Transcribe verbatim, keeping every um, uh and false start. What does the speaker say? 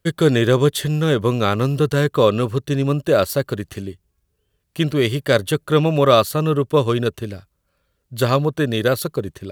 ଏକ ନିରବଚ୍ଛିନ୍ନ ଏବଂ ଆନନ୍ଦଦାୟକ ଅନୁଭୂତି ନିମନ୍ତେ ଆଶା କରିଥିଲି, କିନ୍ତୁ ଏହି କାର୍ଯ୍ୟକ୍ରମ ମୋର ଆଶାନୁରୂପ ହୋଇନଥିଲା, ଯାହା ମୋତେ ନିରାଶ କରିଥିଲା।